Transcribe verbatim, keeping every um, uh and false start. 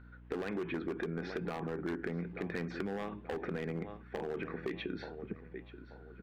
The languages within the Siddharma grouping contain similar, alternating phonological features.